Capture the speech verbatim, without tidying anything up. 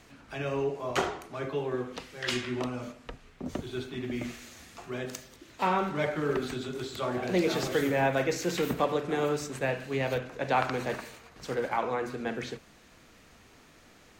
I know, uh, Michael or Mary, did you want to, does this need to be read? Um, record, or this is, this is already been I think it's just pretty bad. I guess just so the public knows is that we have a, a document that sort of outlines the membership